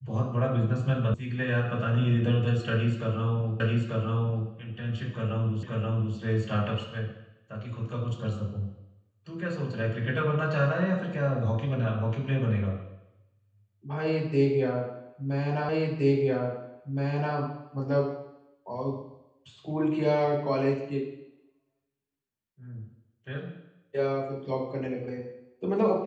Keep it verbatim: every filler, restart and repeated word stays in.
बहुत बड़ा बिजनेसमैन बनने के लिए यार पता नहीं इधर उधर स्टडीज कर रहा हूँ स्टडीज कर रहा हूँ इंटर्नशिप कर रहा हूँ कर रहा हूँ दूसरे स्टार्टअप्स में, ताकि खुद का कुछ कर सकूँ। तू क्या सोच रहा है, क्रिकेटर बनना चाह रहा है या फिर क्या हॉकी बना हॉकी प्लेयर बनेगा? भाई देख यार मैं ना मतलब और स्कूल किया, कॉलेज किया, हम्म। फिर? फिर जॉब करने लग गए। तो मतलब